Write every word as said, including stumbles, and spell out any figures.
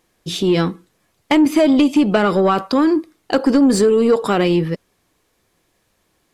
Am tallit n yiberɣwaṭen akked umezruy uqrib.